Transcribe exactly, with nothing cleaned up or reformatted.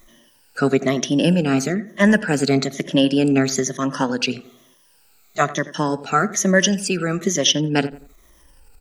COVID nineteen immunizer, and the president of the Canadian Nurses of Oncology. Doctor Paul Parks, emergency room physician, med-